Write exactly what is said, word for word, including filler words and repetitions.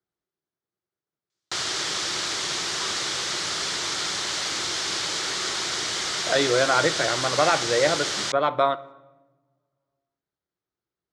ايوه انا عارفها يا عم، انا بلعب زيها بس مش بلعب بقى.